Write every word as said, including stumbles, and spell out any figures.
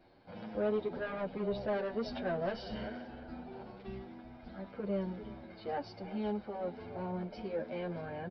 ready to go up either side of this trellis. I put in just a handful of volunteer amaranth.